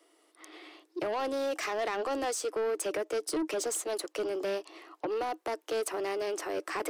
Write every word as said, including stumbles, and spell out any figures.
영원히 강을 안 건너시고 제 곁에 쭉 계셨으면 좋겠는데 엄마 아빠께 전하는 저의 가득